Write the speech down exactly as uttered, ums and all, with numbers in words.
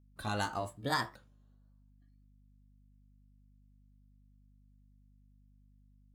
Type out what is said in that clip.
Color of black.